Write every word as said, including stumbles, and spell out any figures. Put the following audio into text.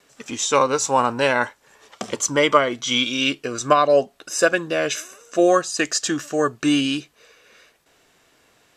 if you saw this one on there, it's made by G E. It was modeled seven dash four six two four B.